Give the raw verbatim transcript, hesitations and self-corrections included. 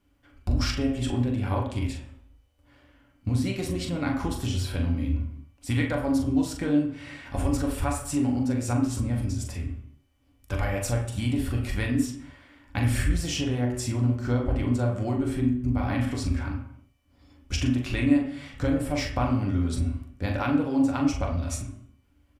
buchstäblich unter die Haut geht. Musik ist nicht nur ein akustisches Phänomen. Sie wirkt auf unsere Muskeln, auf unsere Faszien und unser gesamtes Nervensystem. Dabei erzeugt jede Frequenz eine physische Reaktion im Körper, die unser Wohlbefinden beeinflussen kann. Bestimmte Klänge können Verspannungen lösen, während andere uns anspannen lassen.